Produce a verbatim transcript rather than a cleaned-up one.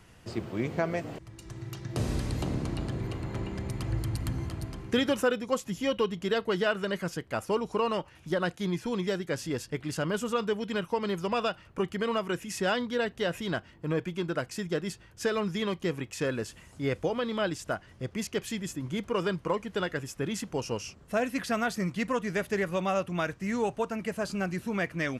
που είχαμε. Τρίτο ενθαρρυντικό στοιχείο, το ότι η κυρία Κουαγιάρ δεν έχασε καθόλου χρόνο για να κινηθούν οι διαδικασίες. Έκλεισε αμέσως ραντεβού την ερχόμενη εβδομάδα προκειμένου να βρεθεί σε Άγκυρα και Αθήνα, ενώ επίκενται ταξίδια της σε Λονδίνο και Βρυξέλλες. Η επόμενη, μάλιστα, επίσκεψή της στην Κύπρο δεν πρόκειται να καθυστερήσει ποσός. Θα έρθει ξανά στην Κύπρο τη δεύτερη εβδομάδα του Μαρτίου, οπότε και θα συναντηθούμε εκ νέου.